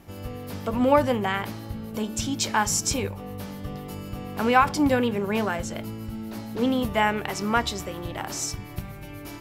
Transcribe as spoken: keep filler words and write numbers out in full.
But more than that, they teach us too. And we often don't even realize it. We need them as much as they need us.